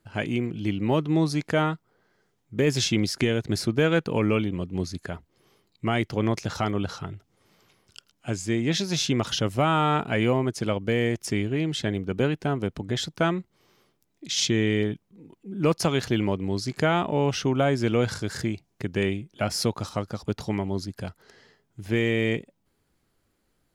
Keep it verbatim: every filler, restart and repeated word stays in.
האם ללמוד מוזיקה באיזושהי מסגרת מסודרת או לא ללמוד מוזיקה. מה היתרונות לכאן או לכאן. אז יש איזושהי מחשבה היום אצל הרבה צעירים שאני מדבר איתם ופוגש אותם, שלא צריך ללמוד מוזיקה, או שאולי זה לא הכרחי כדי לעסוק אחר כך בתחום המוזיקה.